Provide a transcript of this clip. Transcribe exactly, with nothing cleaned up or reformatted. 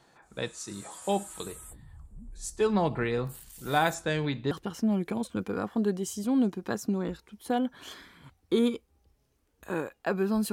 Let's see, hopefully. Still no grill. Last time we did... Personne en l'occurrence ne peut pas prendre de décision, ne peut pas se nourrir toute seule et euh, a besoin de